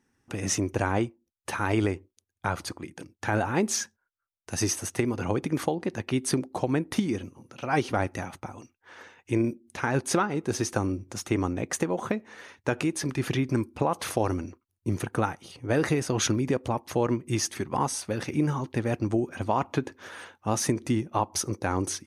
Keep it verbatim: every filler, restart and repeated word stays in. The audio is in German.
Es sind drei Teile aufzugliedern. Teil eins, das ist das Thema der heutigen Folge, da geht es um Kommentieren und Reichweite aufbauen. In Teil zwei, das ist dann das Thema nächste Woche, da geht es um die verschiedenen Plattformen im Vergleich. Welche Social-Media-Plattform ist für was? Welche Inhalte werden wo erwartet? Was sind die Ups und Downs